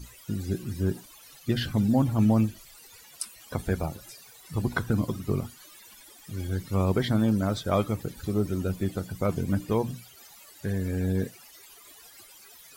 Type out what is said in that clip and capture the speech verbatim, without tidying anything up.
זה, זה, יש המון המון קפה בארץ, תרבות קפה מאוד גדולה. וכבר הרבה שנים מאז שהארקאפ התחילו את זה, לדעתי את הקפה באמת טוב.